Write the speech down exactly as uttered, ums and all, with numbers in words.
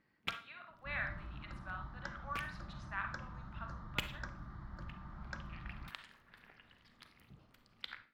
Are you aware, Lady Isabel, that an order such as that would only puzzle the butcher?